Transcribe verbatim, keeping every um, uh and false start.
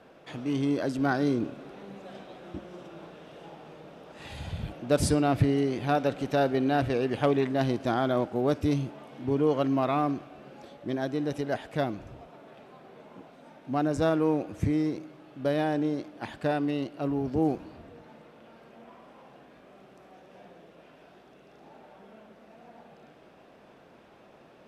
به أجمعين. درسنا في هذا الكتاب النافع بحول الله تعالى وقوته بلوغ المرام من أدلة الأحكام، ما نزال في بيان أحكام الوضوء.